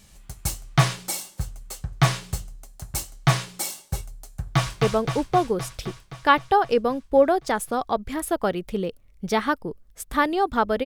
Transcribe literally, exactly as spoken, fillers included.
ଏବଂ ଉପଗୋଷ୍ଠୀ କାଟ ଏବଂ ପୋଡ଼ ଚାଷ ଅଭ୍ୟାସ କରିଥିଲେ, ଯାହାକୁ ସ୍ଥାନୀୟ ଭାବରେ